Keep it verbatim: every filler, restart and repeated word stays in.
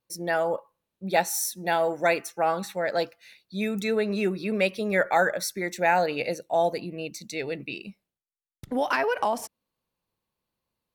no yes, no, rights, wrongs for it. Like, you doing you, you making your art of spirituality is all that you need to do and be. Well, I would also